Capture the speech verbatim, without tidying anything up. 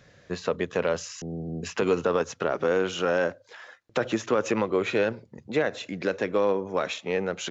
sobie teraz z tego zdawać sprawę, że takie sytuacje mogą się dziać i dlatego właśnie na przykład